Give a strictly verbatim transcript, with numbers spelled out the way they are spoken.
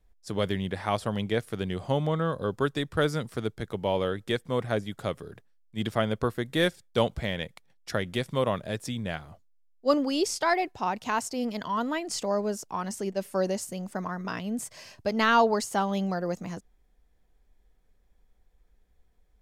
So whether you need a housewarming gift for the new homeowner or a birthday present for the pickleballer, Gift Mode has you covered. Need to find the perfect gift? Don't panic. Try Gift Mode on Etsy now. When we started podcasting, an online store was honestly the furthest thing from our minds. But now we're selling Murder with My Husband.